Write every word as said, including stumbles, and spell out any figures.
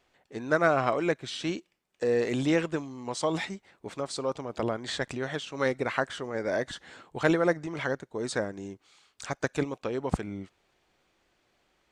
ان انا هقول لك الشيء آه، اللي يخدم مصالحي وفي نفس الوقت ما يطلعنيش شكلي وحش وما يجرحكش وما يضايقكش. وخلي بالك دي من الحاجات الكويسة يعني، حتى الكلمة الطيبة في